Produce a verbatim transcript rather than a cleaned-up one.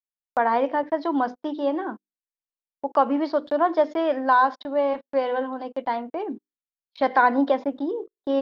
पढ़ाई लिखाई के साथ जो मस्ती की है ना, वो कभी भी सोचो ना, जैसे लास्ट में फेयरवेल होने के टाइम पे शैतानी कैसे की कि